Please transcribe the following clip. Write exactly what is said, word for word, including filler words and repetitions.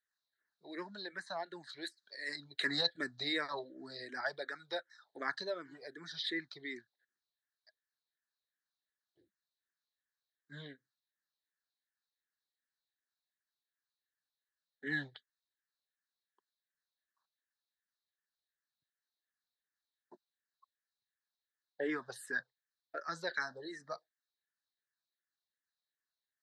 ورغم اللي مثلا عندهم فلوس امكانيات ماديه ولاعيبه جامده، ومع كده ما بيقدموش الشيء الكبير. امم امم ايوه بس قصدك على باريس بقى.